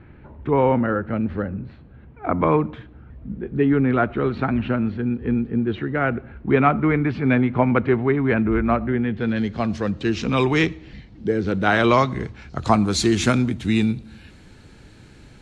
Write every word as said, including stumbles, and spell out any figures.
to our American friends about the unilateral sanctions in, in, in this regard. We are not doing this in any combative way. We are not doing it in any confrontational way. There's a dialogue, a conversation between